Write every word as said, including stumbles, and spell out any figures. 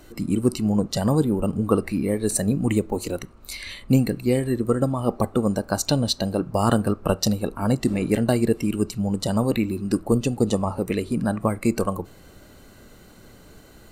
இருபத்தி மூணு ஜனவரியுடன் உங்களுக்கு ஏழரை சனி முடியப் போகிறது. நீங்கள் ஏழரை வருடமாக பட்டு வந்த கஷ்ட நஷ்டங்கள், பாரங்கள், பிரச்சனைகள் அனைத்துமே இரண்டாயிரத்தி இருபத்தி மூணு ஜனவரியிலிருந்து கொஞ்சம் கொஞ்சமாக விலகி நல்வாழ்க்கை தொடங்கும்.